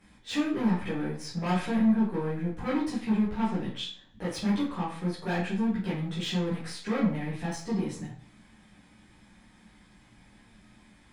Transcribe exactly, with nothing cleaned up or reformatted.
Shortly afterwards, Marfa and Grigori reported to Fyodor Pavlovitch that Smerdyakov was gradually beginning to show an extraordinary fastidiousness.